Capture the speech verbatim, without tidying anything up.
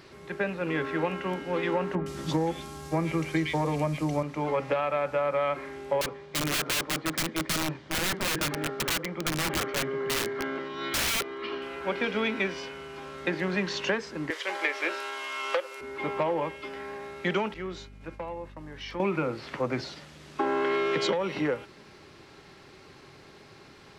Depends on you. If you want to, well, you want to go one, two, three, four, or one, two, one, two, or dara, dara, or even the backwards, you can, you can manipulate them according to the mood you're trying to create. What you're doing is, is using stress in different places, but the power, you don't use the power from your shoulders for this. It's all here.